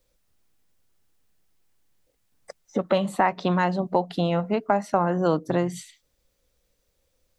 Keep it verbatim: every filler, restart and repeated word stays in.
Se eu pensar aqui mais um pouquinho, ver quais são as outras.